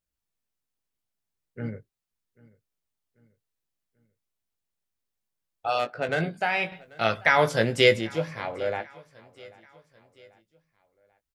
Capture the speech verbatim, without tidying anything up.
嗯呃，可能在呃高层阶级就好了啦。